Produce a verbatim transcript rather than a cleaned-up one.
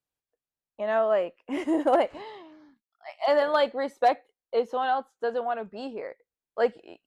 You know, like, like, and then like respect if someone else doesn't want to be here. Like,